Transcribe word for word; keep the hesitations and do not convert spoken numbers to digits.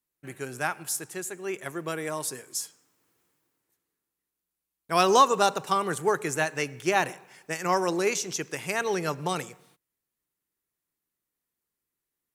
because that statistically everybody else is. Now, what I love about the Palmers' work is that they get it, that in our relationship, the handling of money,